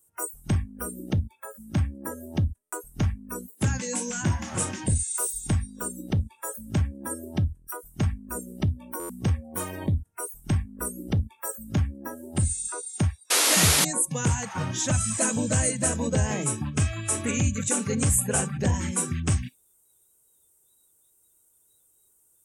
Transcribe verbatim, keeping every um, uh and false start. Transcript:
Шапка будай да будай, ты, девчонка, не страдай.